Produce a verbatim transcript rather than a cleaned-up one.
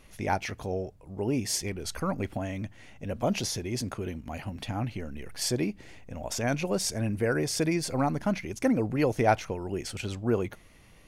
theatrical release. It is currently playing in a bunch of cities, including my hometown here in New York City, in Los Angeles, and in various cities around the country. It's getting a real theatrical release, which is really cool.